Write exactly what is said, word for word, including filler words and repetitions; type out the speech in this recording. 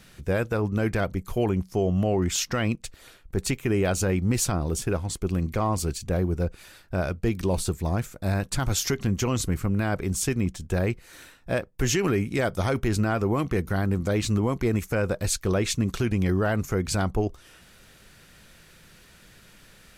There, they'll no doubt be calling for more restraint, particularly as a missile has hit a hospital in Gaza today with a, uh, a big loss of life. Uh, Tapper Strickland joins me from N A B in Sydney today. Uh, presumably, yeah, the hope is now there won't be a ground invasion, there won't be any further escalation, including Iran, for example.